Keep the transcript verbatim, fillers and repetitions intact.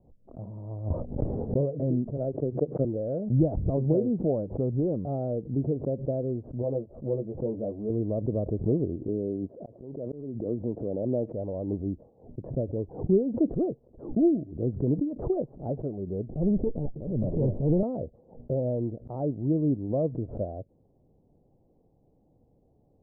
Uh, well, and can I take it from there? Yes, I was because, waiting for it. So, Jim, uh, because that that is one of one of the things I really loved about this movie is I think everybody goes into an M. Night Shyamalan movie expecting, where's the twist? Ooh, there's going to be a twist. I certainly did. I mean, so, uh, so did I. And I really loved the fact